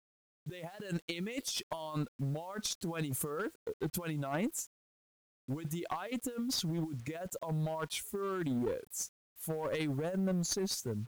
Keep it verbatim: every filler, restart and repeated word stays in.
they had an image on March twenty-first, twenty-ninth with the items we would get on March thirtieth for a random system.